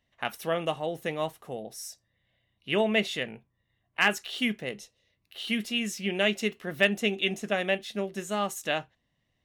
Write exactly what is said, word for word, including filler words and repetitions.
have thrown the whole thing off course. Your mission, as Cupid, Cuties United Preventing Interdimensional Disaster,